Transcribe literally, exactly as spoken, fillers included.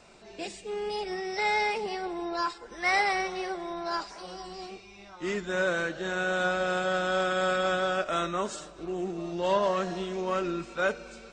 بسم الله الرحمن الرحيم إذا جاء نصر الله والفتح